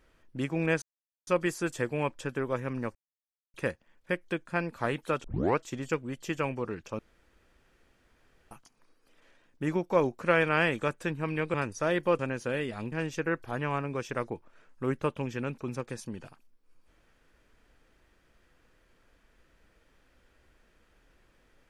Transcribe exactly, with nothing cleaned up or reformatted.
미국 내 서비스 제공업체들과 협력해 획득한 가입자와 지리적 위치 정보를 전 미국과 우크라이나의 이 같은 협력은 한 사이버 전에서의 양현실을 반영하는 것이라고 로이터 통신은 분석했습니다.